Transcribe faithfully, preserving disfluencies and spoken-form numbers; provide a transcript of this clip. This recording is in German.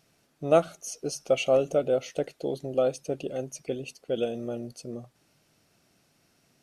Nachts ist der Schalter der Steckdosenleiste die einzige Lichtquelle in meinem Zimmer.